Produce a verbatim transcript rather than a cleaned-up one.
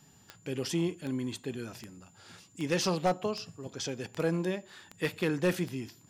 pero sí el Ministerio de Hacienda. Y de esos datos lo que se desprende es que el déficit